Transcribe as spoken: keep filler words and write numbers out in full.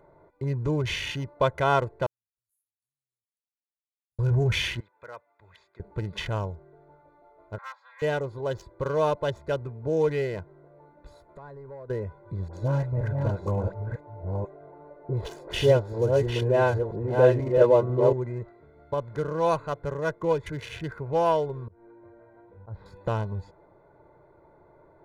идущий по картам, плывущий пропустит причал. Разверзлась пропасть от бури, встали воды, и замер дозор. Исчезла земля ледовитого нури, под грохот ракочущих волн. Останусь